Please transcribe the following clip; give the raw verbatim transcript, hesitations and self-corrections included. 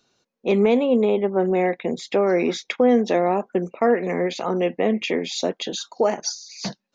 In many Native American stories, twins are often partners on adventures such as quests.